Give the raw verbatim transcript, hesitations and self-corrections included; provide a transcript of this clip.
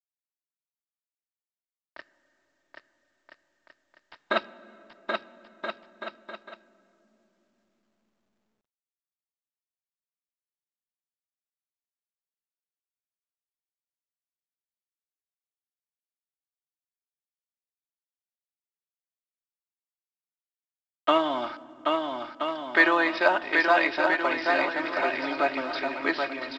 Ah, ah, ah. Pero esa, esa, esa, esa, esa, esa, esa, esa, esa, esa, esa, esa, esa,